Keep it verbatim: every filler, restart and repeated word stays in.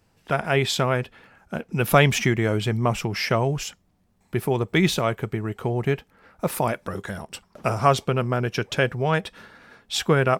that A-side at the Fame Studios in Muscle Shoals. Before the B-side could be recorded, a fight broke out. Her husband and manager Ted White squared up